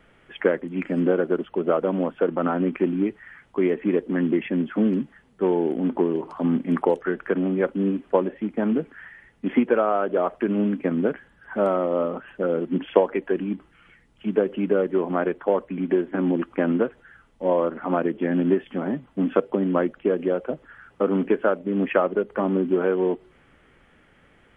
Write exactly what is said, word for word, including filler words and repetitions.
Strategy के अंदर अगर उसको ज़्यादा मुअस्सर बनाने के लिए कोई ऐसी रिकमेंडेशंस हुई तो उनको हम इनकॉर्पोरेट कर लेंगे अपनी पॉलिसी के अंदर। इसी तरह आज आफ्टरनून के अंदर सौ के करीब चीदा चीदा जो हमारे थॉट लीडर्स हैं मुल्क के अंदर और हमारे जर्नलिस्ट जो हैं उन सबको इनवाइट किया गया था और उनके साथ भी मुशावरत का अमल जो है वो